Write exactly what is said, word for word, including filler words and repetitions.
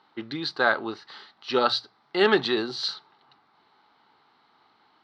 reduce that with just images,